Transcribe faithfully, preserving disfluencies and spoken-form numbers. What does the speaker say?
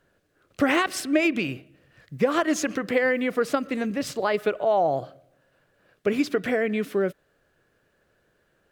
Perhaps, maybe, God isn't preparing you for something in this life at all, but he's preparing you for a